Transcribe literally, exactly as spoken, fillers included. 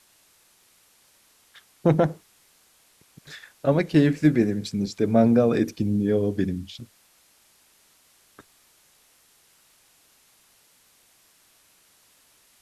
Ama keyifli benim için işte. Mangal etkinliği o benim için.